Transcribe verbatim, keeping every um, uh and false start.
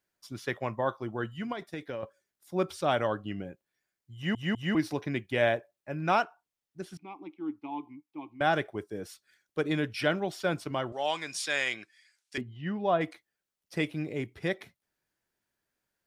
to Saquon Barkley, where you might take a flip side argument. You you you is looking to get, and not this is not like you're a dog dogmatic with this, but in a general sense, am I wrong in saying that you like taking a pick